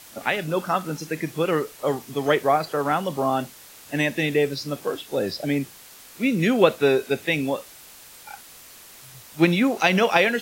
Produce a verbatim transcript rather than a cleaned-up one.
I have no confidence that they could put a, a, the right roster around LeBron and Anthony Davis in the first place. I mean, we knew what the, the thing was. When you, I know, I understand.